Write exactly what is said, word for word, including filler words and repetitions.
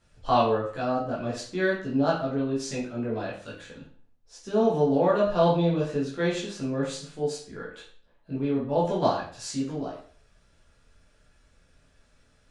Power of God, that my spirit did not utterly sink under my affliction. Still the Lord upheld me with his gracious and merciful spirit, and we were both alive to see the light.